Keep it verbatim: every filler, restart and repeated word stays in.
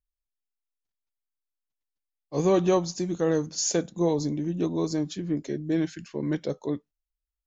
Although jobs typically have set goals, individual goals and achievement can benefit from meta-cognition.